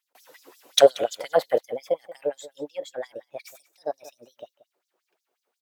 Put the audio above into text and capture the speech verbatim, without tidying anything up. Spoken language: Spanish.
Todos los temas pertenecen a Carlos Indio Solari, excepto donde se indique.